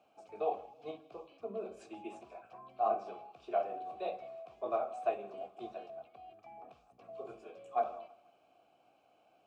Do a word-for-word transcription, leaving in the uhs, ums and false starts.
けどニット含むスリーピースみたいな感じを着られるので、こんなスタイリングもいいんじゃないかなとずつ、はい